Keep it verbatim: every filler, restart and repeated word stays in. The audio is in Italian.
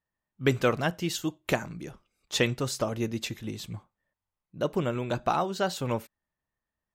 Bentornati su Cambio, cento storie di ciclismo. Dopo una lunga pausa sono